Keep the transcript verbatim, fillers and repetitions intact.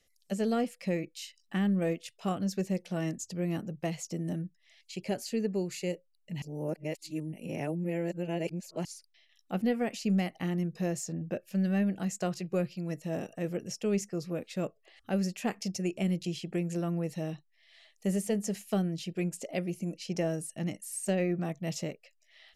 As a life coach, Anne Roach partners with her clients to bring out the best in them. She cuts through the bullshit and I've never actually met Anne in person, but from the moment I started working with her over at the Story Skills Workshop, I was attracted to the energy she brings along with her. There's a sense of fun she brings to everything that she does, and it's so magnetic.